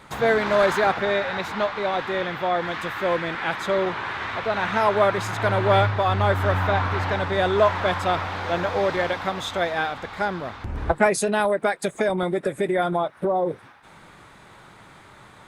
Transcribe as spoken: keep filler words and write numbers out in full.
It's very noisy up here and it's not the ideal environment to film in at all. I don't know how well this is going to work, but I know for a fact it's going to be a lot better than the audio that comes straight out of the camera. Okay, so now we're back to filming with the VideoMic Pro.